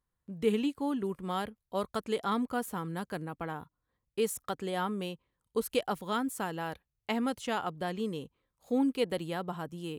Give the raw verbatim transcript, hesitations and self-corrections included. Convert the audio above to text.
دہلی کو لوٹ مار اور قتل عام کا سامنا کرنا پڑا اس قتل عام میں اس کے افغان سالار احمد شاہ ابدالی نے خون کے دریا بہا دیے ۔